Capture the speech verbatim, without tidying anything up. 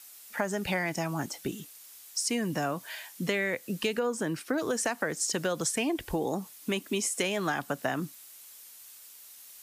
present parent I want to be. Soon, though, their giggles and fruitless efforts to build a sand pool make me stay and laugh with them.